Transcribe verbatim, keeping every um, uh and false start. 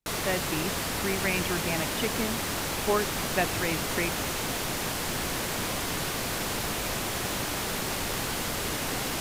fed beef, free-range organic chicken, pork that's raised straight